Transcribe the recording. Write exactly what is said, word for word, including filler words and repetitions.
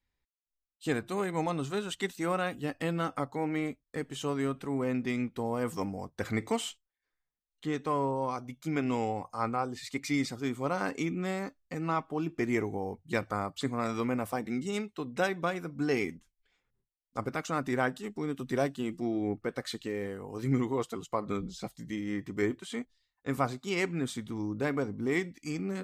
Χαιρετώ, είμαι ο Μάνος Βέζος και ήρθε η ώρα για ένα ακόμη επεισόδιο True Ending, το έβδομο τεχνικός. Και το αντικείμενο ανάλυσης και εξήγησης αυτή τη φορά είναι ένα πολύ περίεργο για τα σύγχρονα δεδομένα fighting game, το Die by the Blade. Να πετάξω ένα τυράκι, που είναι το τυράκι που πέταξε και ο δημιουργός τέλος πάντων σε αυτή την, την περίπτωση. Η βασική έμπνευση του Die by the Blade είναι